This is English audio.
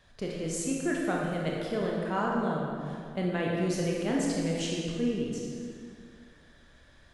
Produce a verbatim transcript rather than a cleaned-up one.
did his secret from him at Killancodlem, and might use it against him if she pleased.